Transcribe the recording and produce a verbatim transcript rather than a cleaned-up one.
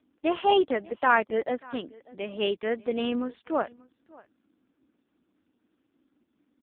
They hated the title as king. They hated the name of Stuart.